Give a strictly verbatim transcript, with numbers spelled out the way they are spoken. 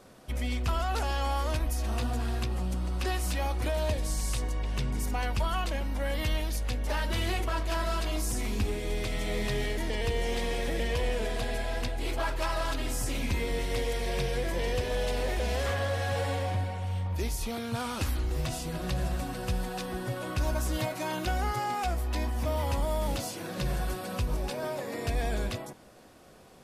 Be all I want. This your grace. It's my warm embrace. Daddy, Ibakala me see. Ibakala me see. This your love. This your love. Never seen your kind of love before. This your love.